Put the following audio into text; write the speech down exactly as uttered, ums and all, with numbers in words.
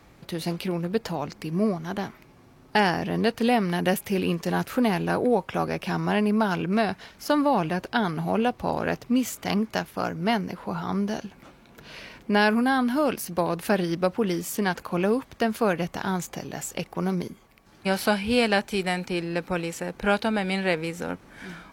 tusen kronor betalt i månaden. Ärendet lämnades till internationella åklagarkammaren i Malmö som valde att anhålla paret misstänkta för människohandel. När hon anhölls bad Fariba polisen att kolla upp den före detta anställdas ekonomi. Jag sa hela tiden till polisen, prata med min revisor.